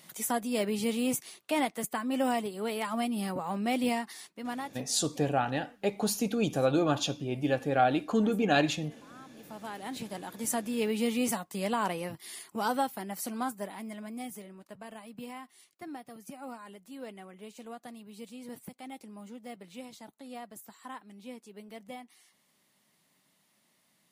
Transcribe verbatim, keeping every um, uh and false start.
اقتصادية بجريس كانت تستعملها لإيواء أعوانها وعمالها بمناطق sotterranea è costituita da due marciapiedi laterali con due binari centrali. فضاء الأنشطة الاقتصادية بجرجيس عطية العريض. وأضاف نفس المصدر أن المنازل المتبرع بها تم توزيعها على الديوان والجيش الوطني بجرجيس والثكنات الموجودة بالجهة الشرقية بالصحراء من جهة بن قردان